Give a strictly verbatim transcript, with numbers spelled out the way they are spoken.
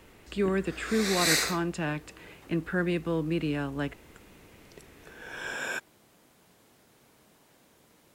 Obscure the true water contact in permeable media like